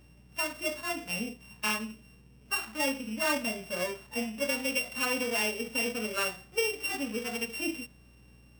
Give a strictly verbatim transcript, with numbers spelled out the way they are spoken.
fancy a pint, mate, and that bloke is well mental, and when they get carried away, it's say something like, me and Teddy was having a kick